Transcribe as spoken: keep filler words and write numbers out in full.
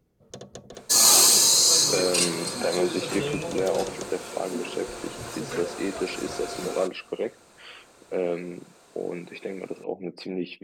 Ähm, wenn man sich wirklich mehr auch mit der Frage beschäftigt, ist das ethisch, ist das moralisch korrekt? Ähm, und ich denke mal, das ist auch eine ziemlich